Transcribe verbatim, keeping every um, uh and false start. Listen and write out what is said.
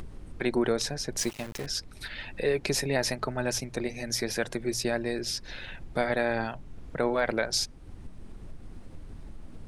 rigurosas, exigentes, eh, que se le hacen como a las inteligencias artificiales para probarlas.